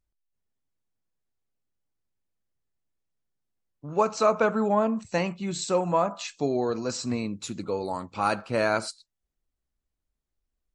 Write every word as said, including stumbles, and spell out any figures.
What's up, everyone? Thank you so much for listening to the Go Long podcast.